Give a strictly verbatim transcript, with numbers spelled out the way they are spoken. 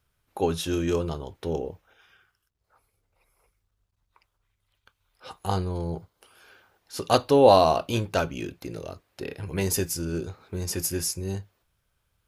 構重要なのと、あの、そあとはインタビューっていうのがあって、面接、面接ですね。